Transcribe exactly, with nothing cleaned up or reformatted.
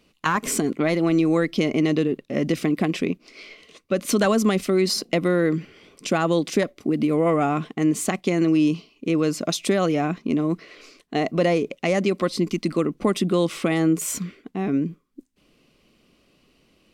accent, right? When you work in a, a different country. But so that was my first ever travel trip with the Aurora. And second, we it was Australia, you know. Uh, but I, I had the opportunity to go to Portugal, France, um,